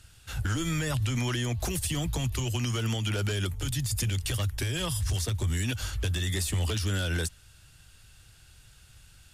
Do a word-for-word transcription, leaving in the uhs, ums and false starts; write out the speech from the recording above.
Le maire de Mauléon confiant quant au renouvellement du label Petite Cité de caractère pour sa commune. La délégation régionale